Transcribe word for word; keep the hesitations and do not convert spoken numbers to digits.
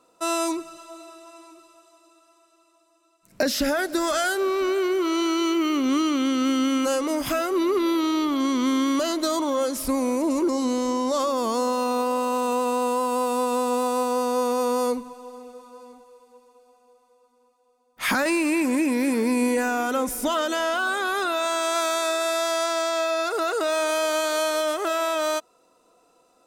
أشهد أن محمد رسول الله. حي على الصلاة.